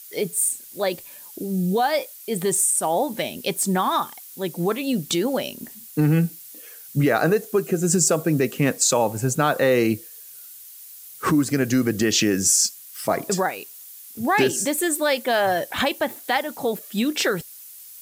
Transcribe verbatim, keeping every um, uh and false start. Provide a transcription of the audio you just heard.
it's like, what is this solving? It's not. Like, what are you doing? Mm-hmm. Yeah, and it's because this is something they can't solve. This is not a who's going to do the dishes fight. Right. Right. This, this is like a hypothetical future.